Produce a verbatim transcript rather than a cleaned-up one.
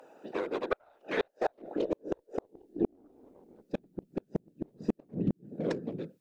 vidéo de débat.